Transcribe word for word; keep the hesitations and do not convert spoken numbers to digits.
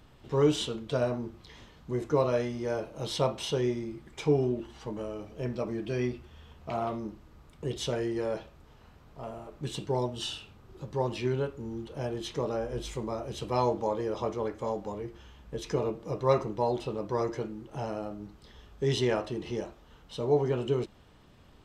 Bruce, and um, we've got a, uh, a subsea tool from a M W D. Um, it's a uh, uh, it's a bronze a bronze unit, and and it's got a it's from a it's a valve body, a hydraulic valve body. It's got a, a broken bolt and a broken um, easy out in here. So what we're going to do is